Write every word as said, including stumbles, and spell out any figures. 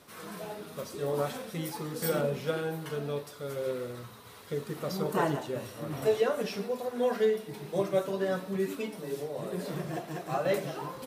Parce qu'on a pris sous le peu un gène de notre euh, préoccupation quotidienne. Voilà. Très bien, mais je suis content de manger. Bon, je m'attendais à un poulet frites, mais bon, euh, avec...